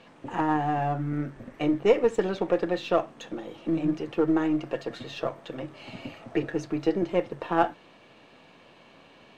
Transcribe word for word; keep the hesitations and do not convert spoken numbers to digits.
Um, and that was a little bit of a shock to me, mm-hmm. and it remained a bit of a shock to me, because we didn't have the part.